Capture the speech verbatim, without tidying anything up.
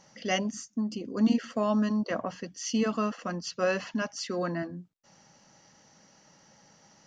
glänzten die Uniformen der Offiziere von zwölf Nationen.